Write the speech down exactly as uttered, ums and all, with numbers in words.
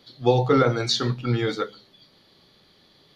vocal and instrumental music.